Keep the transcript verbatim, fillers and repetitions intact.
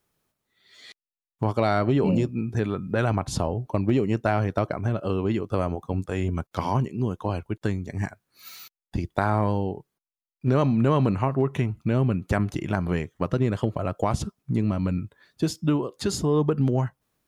Hoặc là ví dụ ừ. như thì đấy là mặt xấu. Còn ví dụ như tao thì tao cảm thấy là ừ ví dụ tao vào một công ty mà có những người có marketing chẳng hạn, thì tao nếu mà nếu mà mình hardworking, nếu mà mình chăm chỉ làm việc, và tất nhiên là không phải là quá sức, nhưng mà mình just do just a little bit more,